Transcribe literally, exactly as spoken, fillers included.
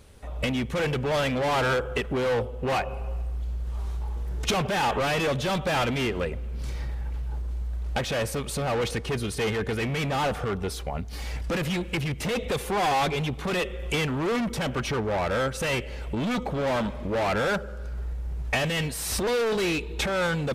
and you put it into boiling water, it will what? Jump out, right? It'll jump out immediately. Actually, I somehow wish the kids would stay here because they may not have heard this one. But if you, if you take the frog and you put it in room temperature water, say lukewarm water, and then slowly turn the